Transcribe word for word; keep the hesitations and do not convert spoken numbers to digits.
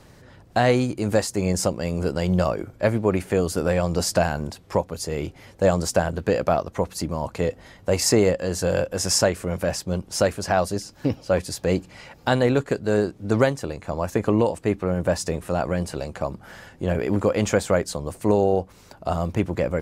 A, investing in something that they know. Everybody feels that they understand property, they understand a bit about the property market, they see it as a, as a safer investment, safe as houses, so to speak, and they look at the, the rental income. I think a lot of people are investing for that rental income. You know, we've got interest rates on the floor, um, people get very